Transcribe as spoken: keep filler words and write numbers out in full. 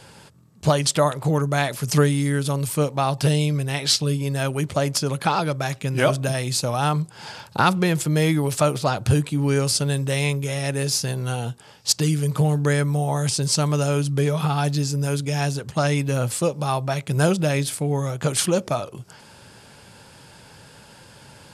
played starting quarterback for three years on the football team, and actually, you know, we played Sylacauga back in yep. those days. So I'm, I've been familiar with folks like Pookie Wilson and Dan Gaddis and uh, Stephen Cornbread Morris and some of those, Bill Hodges and those guys that played uh, football back in those days for uh, Coach Flippo.